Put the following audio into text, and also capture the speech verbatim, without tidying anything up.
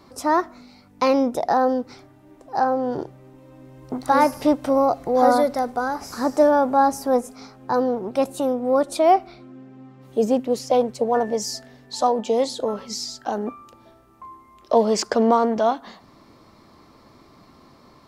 And um, um, bad people were... Hazrat Abbas. Hazrat Abbas was um, getting water. Yazid was saying to one of his soldiers or his, um, or his commander,